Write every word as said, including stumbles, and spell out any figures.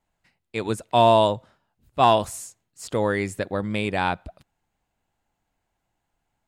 It was all false stories that were made up.